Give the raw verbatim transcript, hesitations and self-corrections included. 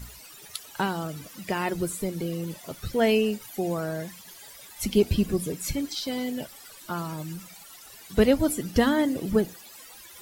um, God was sending a plague for to get people's attention, um, but it was done with